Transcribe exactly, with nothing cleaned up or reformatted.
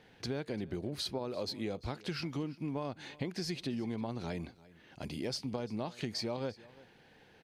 Das Werk eine Berufswahl aus eher praktischen Gründen war, hängte sich der junge Mann rein. An die ersten beiden Nachkriegsjahre